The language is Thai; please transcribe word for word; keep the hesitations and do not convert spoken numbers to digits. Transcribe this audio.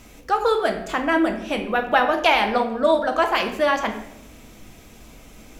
ก็คือเหมือนฉันน่ะเหมือนเห็นแวบๆว่าแกลงรูปแล้วก็ใส่เสื้อฉัน